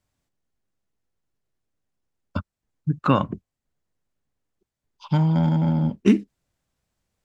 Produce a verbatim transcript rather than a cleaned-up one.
あ、それか。はあ、え